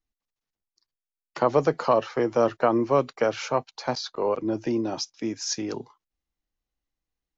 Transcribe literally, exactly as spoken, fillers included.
Cafodd y corff ei ddarganfod ger siop Tesco yn y ddinas ddydd Sul.